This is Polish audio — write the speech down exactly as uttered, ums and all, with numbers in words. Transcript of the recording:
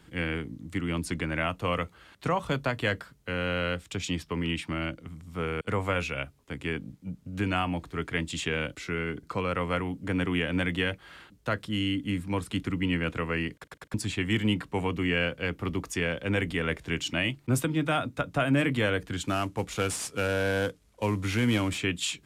wirujący generator. Trochę tak jak e, wcześniej wspomnieliśmy w rowerze. Takie dynamo, które kręci się przy kole roweru, generuje energię. Tak i, i w morskiej turbinie wiatrowej kręcący się wirnik powoduje e, produkcję energii elektrycznej. Następnie ta, ta, ta energia elektryczna poprzez e, olbrzymią sieć